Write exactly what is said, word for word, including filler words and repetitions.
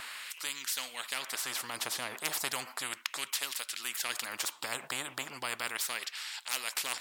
things don't work out this season for Manchester United, if they don't do a good tilt at the league title and are just be- be- beaten by a better side, a la Klopp